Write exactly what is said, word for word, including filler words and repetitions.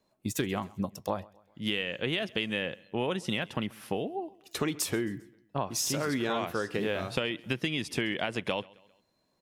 He's too young not to play. Yeah, he has been there. Well, what is he now? twenty-four? twenty-two. Oh, he's Jesus so young Christ. For a keeper. Yeah. So the thing is, too, as a goal